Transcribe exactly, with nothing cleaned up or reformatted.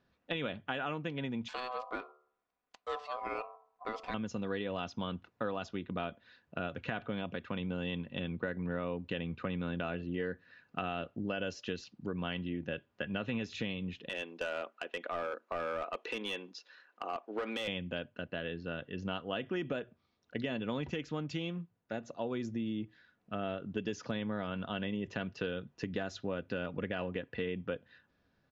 Anyway, I, I don't think anything changed. Comments on the radio last month or last week about uh, the cap going up by twenty million dollars and Greg Monroe getting twenty million dollars a year. Uh, let us just remind you that that nothing has changed, and uh, I think our our opinions uh, remain that that that is uh, is not likely. But again, it only takes one team. That's always the uh, the disclaimer on on any attempt to to guess what uh, what a guy will get paid. But